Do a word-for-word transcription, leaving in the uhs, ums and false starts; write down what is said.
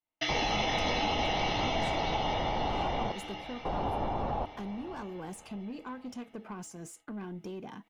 Is the Pro Platform. A new L O S can re-architect the process around data